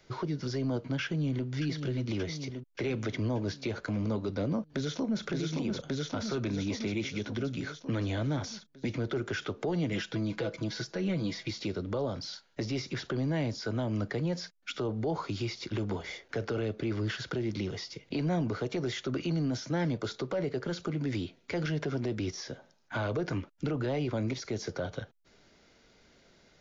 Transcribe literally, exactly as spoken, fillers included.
Выходит взаимоотношения любви и справедливости. Требовать много с тех, кому много дано, безусловно, справедливо, безусловно, особенно если речь идет о других, но не о нас. Ведь мы только что поняли, что никак не в состоянии свести этот баланс. Здесь и вспоминается нам, наконец, что Бог есть любовь, которая превыше справедливости. И нам бы хотелось, чтобы именно с нами поступали как раз по любви. Как же этого добиться? А об этом другая евангельская цитата.